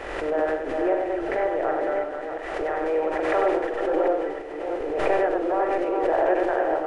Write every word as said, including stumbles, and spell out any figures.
زيادة السكان يعني وتطور التكنولوجيا. كان بالماضي إذا أردنا أن